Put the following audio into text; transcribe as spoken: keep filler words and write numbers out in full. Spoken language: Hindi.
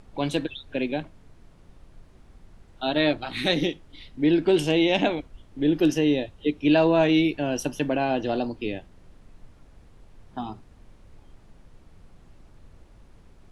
कौन से पे करेगा? अरे भाई, बिल्कुल सही है। बिल्कुल सही है, ये खिला हुआ ही अ, सबसे बड़ा ज्वालामुखी है। हाँ।